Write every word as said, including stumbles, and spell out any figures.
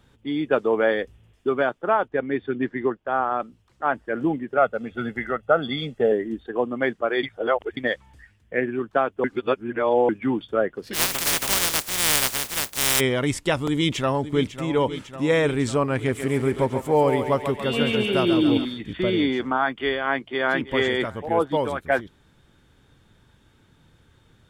partita dove, dove a tratti ha messo in difficoltà, anzi a lunghi tratti ha messo in difficoltà l'Inter. Secondo me il pareggio alle fine è il risultato giusto, ecco. Sì. Rischiato di vincere con quel tiro di Harrison che è finito di poco fuori, in qualche occasione c'è stato sì, sì ma anche anche anche sì, poi c'è stato Esposito,